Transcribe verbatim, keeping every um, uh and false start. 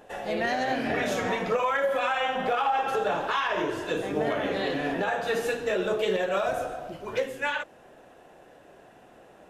Amen. We should be glorifying God to the highest this Amen. Morning. Amen. Not just sit there looking at us. It's not